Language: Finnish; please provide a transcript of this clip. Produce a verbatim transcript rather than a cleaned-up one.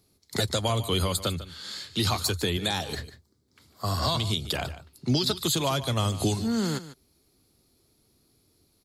että valkoihostan lihakset ei näy Aha. mihinkään. Muistatko silloin aikanaan, kun... Hmm.